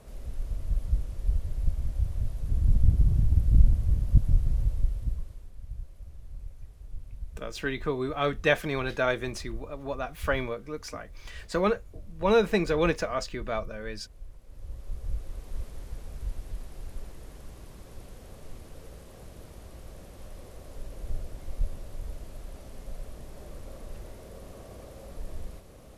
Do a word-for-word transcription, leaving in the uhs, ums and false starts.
That's really cool. We, I would definitely want to dive into what that framework looks like. So one one of the things I wanted to ask you about though is